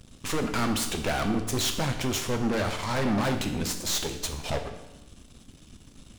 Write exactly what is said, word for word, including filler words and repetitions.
from Amsterdam with dispatches from their High Mightiness the States of Holland.